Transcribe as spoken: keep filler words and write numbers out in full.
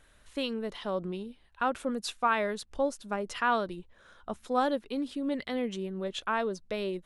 thing that held me, out from its fires pulsed vitality, a flood of inhuman energy in which I was bathed.